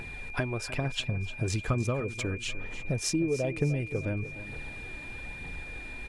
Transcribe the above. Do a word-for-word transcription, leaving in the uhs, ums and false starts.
I must catch him as he comes out of church, and see what I can make of him.